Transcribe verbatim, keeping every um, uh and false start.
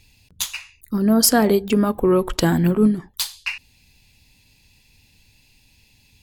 Onoosaala ejjuma ku lwokutaano luno?